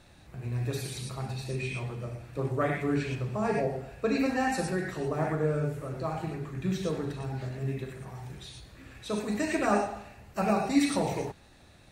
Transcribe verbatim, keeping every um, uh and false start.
I mean, I guess there's some contestation over the, the right version of the Bible, but even that's a very collaborative uh, document produced over time by many different authors. So if we think about, about these cultural